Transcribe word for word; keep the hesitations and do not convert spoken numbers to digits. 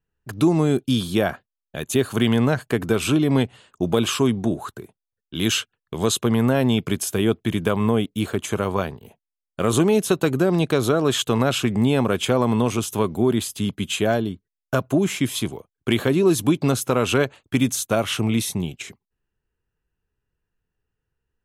Думаю и я о тех временах, когда жили мы у Большой бухты. Лишь в воспоминании предстает передо мной их очарование. Разумеется, тогда мне казалось, что наши дни омрачало множество горестей и печалей, а пуще всего приходилось быть настороже перед старшим лесничим.